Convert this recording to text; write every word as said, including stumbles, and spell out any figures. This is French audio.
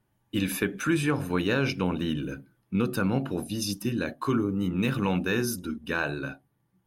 Il fait plusieurs voyages dans l'île, notamment pour visiter la colonie néerlandaise de Galle.